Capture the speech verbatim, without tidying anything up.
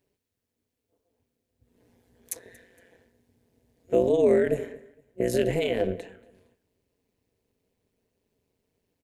The Lord is at hand.